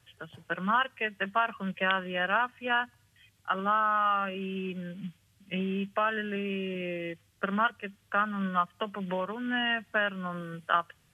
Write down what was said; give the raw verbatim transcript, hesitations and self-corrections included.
στα σούπερ μάρκετ, υπάρχουν και άδεια ράφια, αλλά οι, οι υπάλληλοι σούπερ μάρκετ κάνουν αυτό που μπορούν, παίρνουν